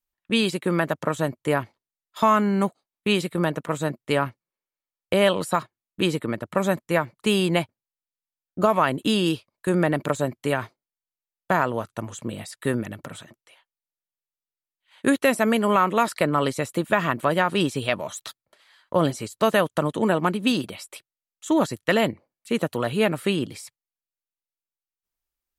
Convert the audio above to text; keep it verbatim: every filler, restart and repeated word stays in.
viisikymmentä prosenttia, Hannu viisikymmentä prosenttia, Elsa viisikymmentä prosenttia, Tiine, Gavain I kymmenen prosenttia, pääluottamusmies kymmenen prosenttia. Yhteensä minulla on laskennallisesti vähän vajaa viisi hevosta. Olen siis toteuttanut unelmani viidesti. Suosittelen, siitä tulee hieno fiilis.